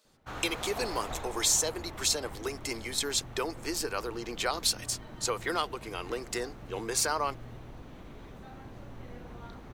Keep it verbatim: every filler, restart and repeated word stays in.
In a given month, over seventy percent of LinkedIn users don't visit other leading job sites. So if you're not looking on LinkedIn, you'll miss out on